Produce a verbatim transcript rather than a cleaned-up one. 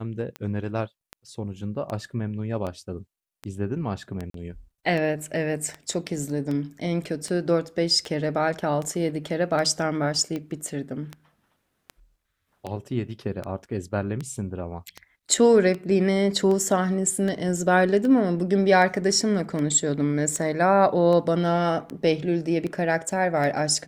hem de öneriler sonucunda Aşk-ı Memnu'ya başladım. İzledin mi Aşk-ı Memnu'yu? Evet, evet. Çok izledim. En kötü dört beş kere, belki altı yedi kere baştan başlayıp bitirdim. altı yedi kere artık ezberlemişsindir ama. Çoğu repliğini, çoğu sahnesini ezberledim ama bugün bir arkadaşımla konuşuyordum mesela. O bana, Behlül diye bir karakter var Aşk-ı